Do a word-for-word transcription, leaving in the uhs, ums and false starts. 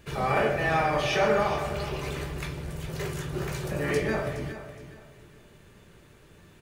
All right, now shut it off. And there you go.